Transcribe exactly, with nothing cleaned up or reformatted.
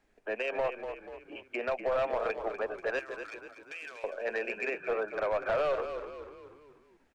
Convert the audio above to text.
tenemos y que no podamos recuperar, tener en el ingreso del trabajador.